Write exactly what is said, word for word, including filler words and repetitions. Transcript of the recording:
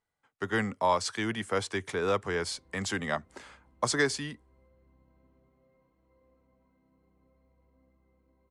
begynde at skrive de første klæder på jeres ansøgninger. Og så kan jeg sige,